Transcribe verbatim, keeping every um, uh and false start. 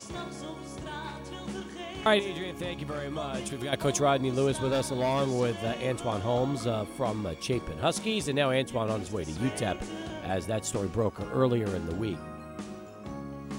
All right, Adrian, thank you very much. We've got Coach Rodney Lewis with us along with uh, Antoine Holmes uh, from uh, Chapin Huskies, and now Antoine on his way to U T E P as that story broke earlier in the week.